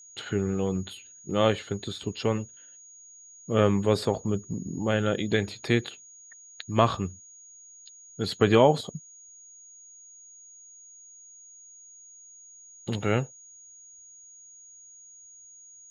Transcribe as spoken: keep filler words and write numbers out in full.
fühlen und ja, ich finde, das tut schon ähm, was auch mit meiner Identität machen. Ist bei dir auch so? Okay.